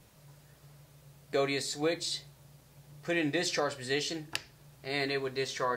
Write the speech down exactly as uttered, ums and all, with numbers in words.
go to your switch, put it in discharge position, and it would discharge